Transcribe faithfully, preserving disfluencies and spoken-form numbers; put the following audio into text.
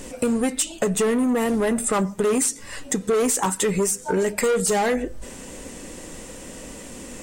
in which a journeyman went from place to place after his liquor jar